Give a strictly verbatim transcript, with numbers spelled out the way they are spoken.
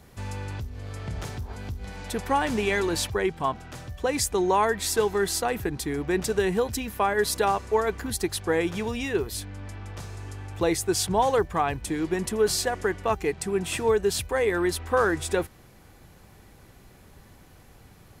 To prime the airless spray pump, place the large silver siphon tube into the Hilti Firestop or acoustic spray you will use. Place the smaller prime tube into a separate bucket to ensure the sprayer is purged of